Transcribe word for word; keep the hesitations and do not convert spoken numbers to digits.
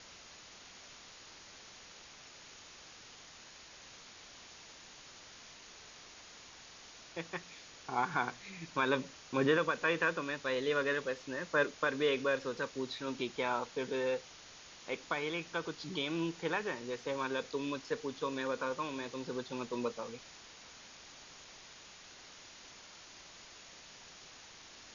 हाँ हाँ, मतलब मुझे तो पता ही था तुम्हें पहेली वगैरह पसंद है, पर पर भी एक बार सोचा पूछ लूं कि क्या फिर एक पहेली का कुछ गेम खेला जाए, जैसे मतलब तुम मुझसे पूछो मैं बताता हूँ, मैं तुमसे पूछूंगा तुम बताओगे।